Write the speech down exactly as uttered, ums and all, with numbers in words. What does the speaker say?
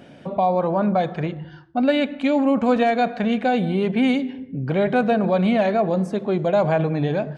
power one by three, मतलब ये cube root हो जाएगा थ्री का, ये भी ग्रेटर देन वन ही आएगा, वन से कोई बड़ा वैल्यू मिलेगा